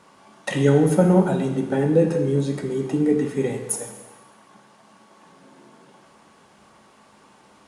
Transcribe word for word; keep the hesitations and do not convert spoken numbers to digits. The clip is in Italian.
Trionfano all'Independent Music Meeting di Firenze.